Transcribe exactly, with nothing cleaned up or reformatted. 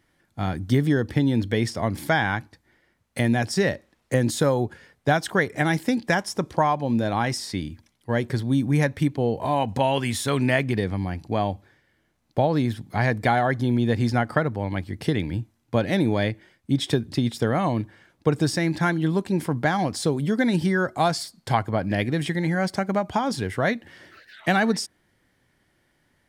Uh, give your opinions based on fact, and that's it. And so that's great. And I think that's the problem that I see, right? Because we we had people, oh, Baldy's so negative. I'm like, well, Baldy's, I had a guy arguing me that he's not credible. I'm like, you're kidding me. But anyway, each to, to each their own. But at the same time, you're looking for balance. So you're going to hear us talk about negatives. You're going to hear us talk about positives, right? And I would